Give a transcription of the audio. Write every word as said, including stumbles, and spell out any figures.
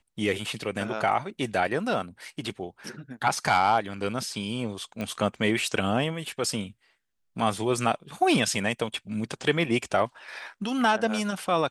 E a gente entrou dentro do Aham. carro e dali andando. E, tipo, cascalho, andando assim, uns, uns cantos meio estranhos, e, tipo assim, umas ruas na... ruim, assim, né? Então, tipo, muita tremelique e tal. Do nada a Aham. menina fala.